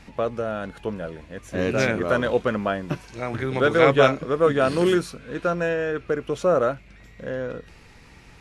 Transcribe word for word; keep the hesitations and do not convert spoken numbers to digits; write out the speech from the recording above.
πάντα ανοιχτόμυαλοι. Ήταν, ήταν open-minded. Βέβαια, ο, Για, βέβαια ο Γιαννούλης ήταν περιπτωσάρα. Ε,